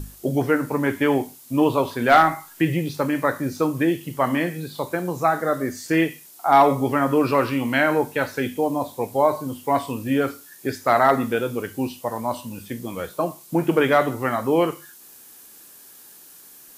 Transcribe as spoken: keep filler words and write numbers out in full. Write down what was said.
O governo prometeu nos auxiliar, pedidos também para aquisição de equipamentos, e só temos a agradecer ao governador Jorginho Melo, que aceitou a nossa proposta e nos próximos dias estará liberando recursos para o nosso município de Andrés. Então, muito obrigado, governador.